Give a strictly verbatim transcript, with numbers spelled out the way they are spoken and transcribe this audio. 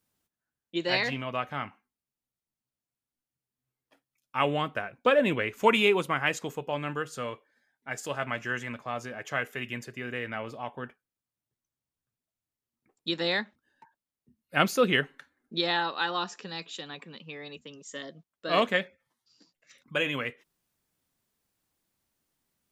You there? At gmail dot com. I want that. But anyway, forty-eight was my high school football number, so I still have my jersey in the closet. I tried fitting into it the other day, and that was awkward. You there? I'm still here. Yeah, I lost connection. I couldn't hear anything you said. But... Oh, okay. But anyway.